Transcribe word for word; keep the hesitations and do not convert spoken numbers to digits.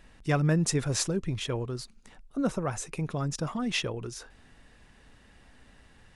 The Alimentive has sloping shoulders, and the Thoracic inclines to high shoulders.